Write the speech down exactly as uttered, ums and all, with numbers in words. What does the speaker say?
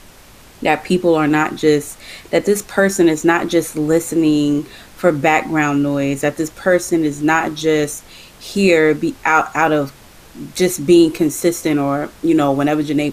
That people are not just, that this person is not just listening for background noise, that this person is not just here be out, out of just being consistent, or, you know, whenever Janae